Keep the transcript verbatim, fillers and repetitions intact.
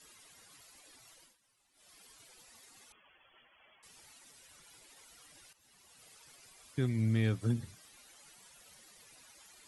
Que medo.